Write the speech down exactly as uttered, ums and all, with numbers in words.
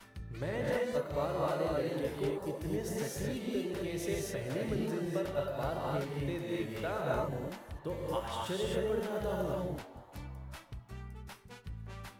मैं जब अखबार वाले लड़के को इतने सटीक तरीके से पहली मंजिल पर अखबार फेंकते देखता हूँ तो आश्चर्य में पड़ जाता हूँ।